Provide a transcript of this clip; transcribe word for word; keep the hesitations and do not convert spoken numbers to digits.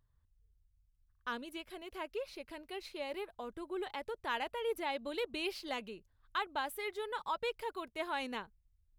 আমি যেখানে থাকি সেখানকার শেয়ারের অটোগুলো এত তাড়াতাড়ি যায় বলে বেশ লাগে আর বাসের জন্য অপেক্ষা করতে হয় না।